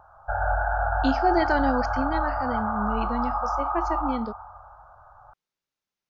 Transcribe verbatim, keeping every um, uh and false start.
Hijo de don Agustín Navaja de Mundo y doña Josefa Sarmiento.